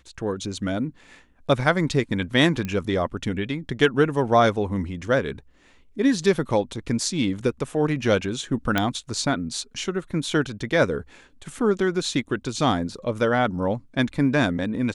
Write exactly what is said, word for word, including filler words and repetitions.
towards his men, of having taken advantage of the opportunity to get rid of a rival whom he dreaded, it is difficult to conceive that the forty judges who pronounced the sentence should have concerted together to further the secret designs of their admiral and condemn an innocent